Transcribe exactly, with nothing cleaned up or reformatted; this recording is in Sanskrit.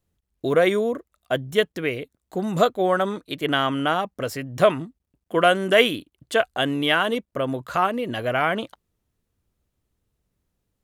उरयूर् अद्यत्वे कुम्भकोणम् इति नाम्ना प्रसिद्धं कुडन्दै च अन्यानि प्रमुखानि नगराणि